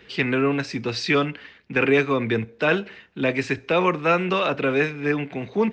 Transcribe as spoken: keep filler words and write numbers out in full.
generó una situación de riesgo ambiental, la que se está abordando a través de un conjunto